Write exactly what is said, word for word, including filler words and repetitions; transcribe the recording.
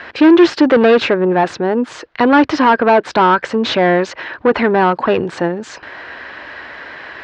She understood the nature of investments and liked to talk about stocks and shares with her male acquaintances.